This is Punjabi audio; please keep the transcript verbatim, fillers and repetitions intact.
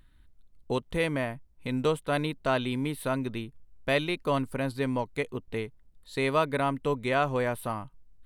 ਉਥੇ ਮੈਂ ਹਿੰਦੁਸਤਾਨੀ ਤਾਲੀਮੀ ਸੰਘ ਦੀ ਪਹਿਲੀ ਕਾਨਫਰੰਸ ਦੇ ਮੌਕੇ ਉੱਤੇ ਸੇਵਾਗਰਾਮ ਤੋਂ ਗਿਆ ਹੋਇਆ ਸਾਂ.